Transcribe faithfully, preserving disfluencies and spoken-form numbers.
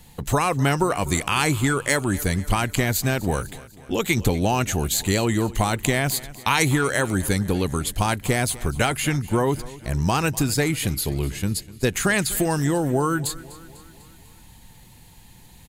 a proud member of the I Hear Everything Podcast Network. Looking to launch or scale your podcast? I Hear Everything delivers podcast production, growth, and monetization solutions that transform your words